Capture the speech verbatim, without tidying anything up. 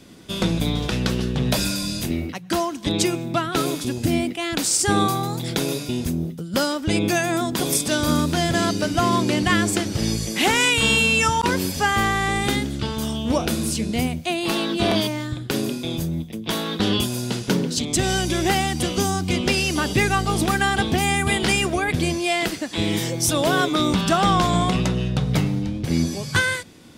I go to the jukebox to pick out a song. A lovely girl comes stumbling up along, and I said, hey, you're fine. What's your name? Yeah. She turned her head to look at me. My beer goggles were not apparently working yet, so I moved on.